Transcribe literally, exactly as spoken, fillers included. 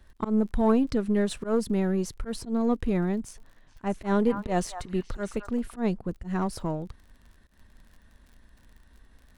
On the point of Nurse Rosemary's personal appearance, I found it best to be perfectly frank with the household.